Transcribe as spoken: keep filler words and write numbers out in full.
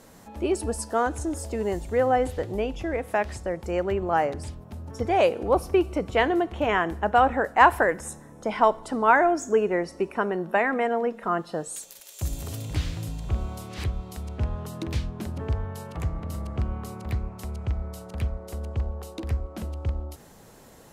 These Wisconsin students realize that nature affects their daily lives. Today, we'll speak to Jenna McCann about her efforts to help tomorrow's leaders become environmentally conscious.